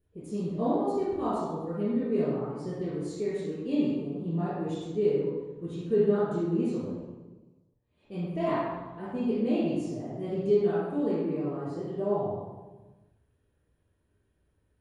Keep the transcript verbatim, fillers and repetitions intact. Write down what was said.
It seemed almost impossible for him to realize that there was scarcely anything he might wish to do which he could not do easily. In fact, I think it may be said that he did not fully realize it at all.